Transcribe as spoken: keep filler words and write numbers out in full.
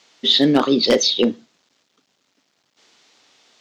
sonorisation.